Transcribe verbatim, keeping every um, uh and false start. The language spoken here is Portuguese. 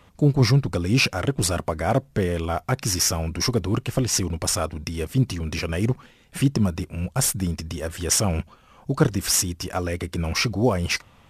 com o conjunto galês a recusar pagar pela aquisição do jogador que faleceu no passado dia vinte e um de janeiro, vítima de um acidente de aviação. O Cardiff City alega que não chegou a inscrever